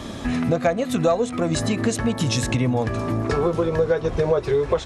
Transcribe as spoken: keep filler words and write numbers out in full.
Наконец удалось провести косметический ремонт. Вы были многодетной матерью, вы пошли